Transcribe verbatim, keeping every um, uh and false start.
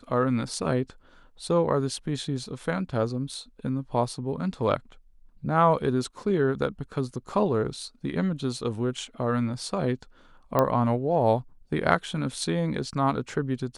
are in the sight, so are the species of phantasms in the possible intellect. Now it is clear that because the colors, the images of which are in the sight, are on a wall, the action of seeing is not attributed